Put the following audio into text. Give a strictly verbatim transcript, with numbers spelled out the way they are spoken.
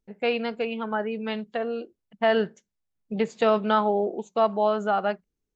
कहीं ना कहीं हमारी मेंटल हेल्थ डिस्टर्ब ना हो, उसका बहुत ज्यादा